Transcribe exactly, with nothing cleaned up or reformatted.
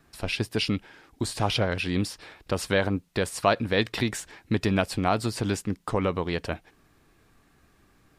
faschistischen Ustascha-Regimes, das während des Zweiten Weltkriegs mit den Nationalsozialisten kollaborierte.